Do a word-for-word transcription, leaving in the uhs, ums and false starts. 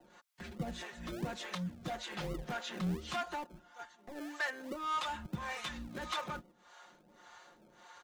touch it, touch it, touch it, touch it. Shut up, bend over, let your